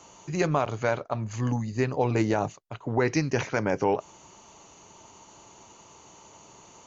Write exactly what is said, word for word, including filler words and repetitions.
Iddi ymarfer am flwyddyn o leiaf ac wedyn dechrau meddwl